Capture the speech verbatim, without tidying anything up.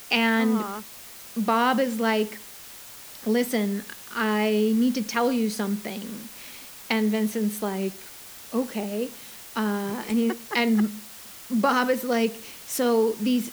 And Aww. Bob is like, listen, I need to tell you something. And Vincent's like, okay. Uh, and he, and Bob is like, so these